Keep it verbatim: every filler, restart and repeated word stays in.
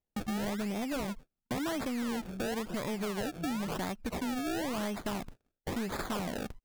more than ever, Emma is only afraid of her overworking the fact that she realized that she was tired.